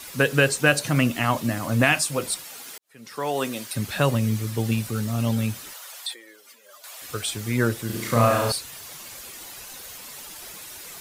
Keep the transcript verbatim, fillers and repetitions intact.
that, that's that's coming out now, and that's what's controlling and compelling the believer not only to you know, persevere through the trials,